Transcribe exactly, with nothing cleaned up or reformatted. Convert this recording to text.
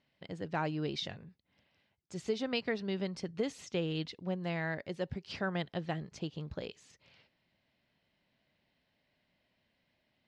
is evaluation. Decision makers move into this stage when there is a procurement event taking place.